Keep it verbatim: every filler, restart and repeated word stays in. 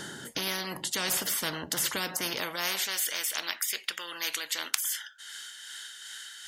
And Josephson described the erasures as unacceptable negligence.